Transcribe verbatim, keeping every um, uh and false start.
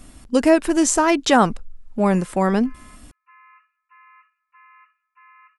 "Look out for the side jump," warned the foreman.